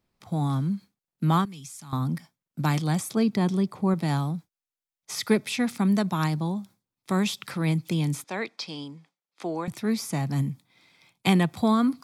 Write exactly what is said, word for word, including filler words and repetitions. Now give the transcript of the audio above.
Poem, Mommy Song by Leslie Dudley Corvell. Scripture from the Bible, First Corinthians thirteen, four through seven, and a poem